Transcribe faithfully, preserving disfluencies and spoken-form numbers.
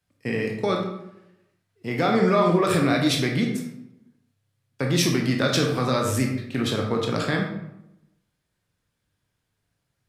קוד, גם אם לא אמרו לכם להגיש בגיט, תגישו בגיט עד שחזרה זיפ, כאילו של הקוד שלכם.